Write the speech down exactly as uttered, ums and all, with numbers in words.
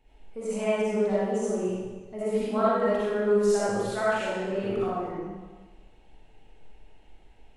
His hands moved uneasily, as if he wanted them to remove some obstruction that made it common.